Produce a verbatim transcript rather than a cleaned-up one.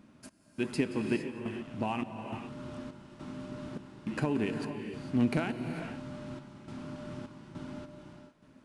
the tip of the bottom coat is. Okay?